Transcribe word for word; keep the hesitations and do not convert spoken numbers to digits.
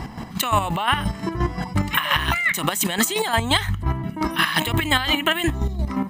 Coba. Ah, coba gimana sih nyalainnya? Ah, cobain nyalain ini, Pravin.